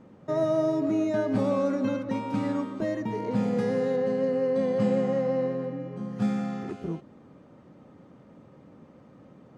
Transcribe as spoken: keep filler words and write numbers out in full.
Oh, mi amor, no te quiero perder.